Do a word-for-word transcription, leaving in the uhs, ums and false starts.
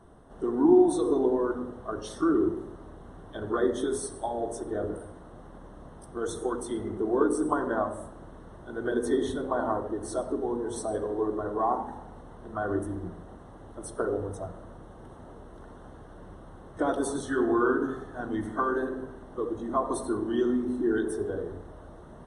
The rules of the Lord are true and righteous altogether. Verse fourteen, the words of my mouth and the meditation of my heart be acceptable in your sight, O Lord, my rock and my redeemer. Let's pray one more time. God, this is your word, and we've heard it, but would you help us to really hear it today?